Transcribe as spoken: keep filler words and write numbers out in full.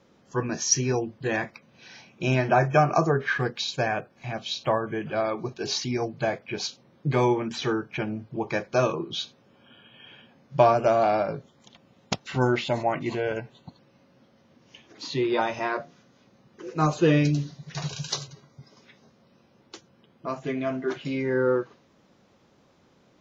from a sealed deck. And I've done other tricks that have started uh, with a sealed deck. Just go and search and look at those. But uh, first I want you to see I have nothing, nothing under here.